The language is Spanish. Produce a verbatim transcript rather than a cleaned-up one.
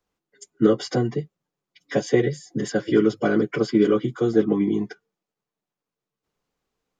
No obstante, Cáceres desafió los parámetros ideológicos del movimiento.